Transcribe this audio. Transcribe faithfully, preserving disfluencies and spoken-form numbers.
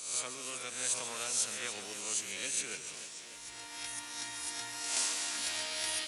Saludos de Ernesto Morán, Santiago Burgos y Miguel Chiverco.